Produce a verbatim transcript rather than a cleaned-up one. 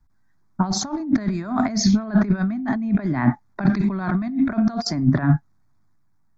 El sòl interior és relativament anivellat, particularment prop del centre.